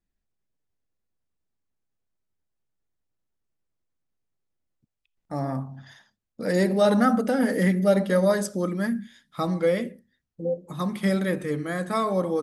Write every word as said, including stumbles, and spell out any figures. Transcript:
हाँ, तो एक बार ना पता है, एक बार क्या हुआ स्कूल में। हम गए तो हम खेल रहे थे, मैं था और वो